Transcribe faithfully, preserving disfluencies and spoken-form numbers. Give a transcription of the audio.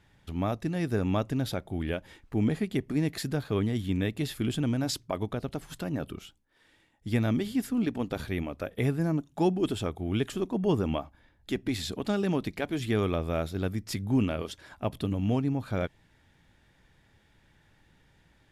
Μάτινα ιδερμάτινα σακούλια που μέχρι και πριν εξήντα χρόνια οι γυναίκες φιλούσαν με ένα σπάγκο κάτω από τα φουστάνια τους. Για να μην χυθούν λοιπόν τα χρήματα, έδαιναν κόμπο το σακούλι έξω το κομπόδεμα. Και επίσης, όταν λέμε ότι κάποιος γερολαδάς, δηλαδή τσιγκούναρος, από τον ομώνυμο χαρακτήρα